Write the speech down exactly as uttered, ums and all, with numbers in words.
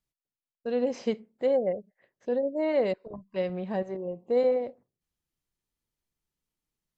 それで知って、それで本編見始めて、